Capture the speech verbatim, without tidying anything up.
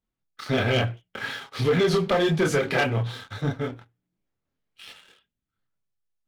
Bueno, es un pariente cercano.